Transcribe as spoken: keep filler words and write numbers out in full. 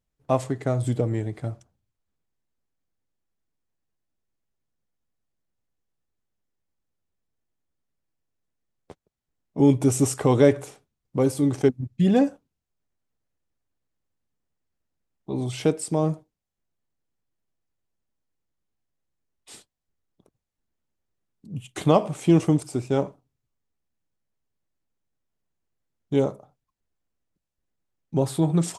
Afrika, Südamerika. Und das ist korrekt. Weißt du ungefähr wie viele? Also schätz mal. Knapp vierundfünfzig, ja. Ja. Machst du noch eine Frage?